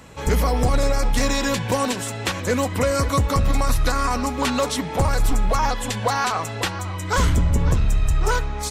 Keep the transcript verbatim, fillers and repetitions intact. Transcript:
If I want it, I get it in bundles. Ain't no player could copy my style. No one know you boy, too wild, too wild.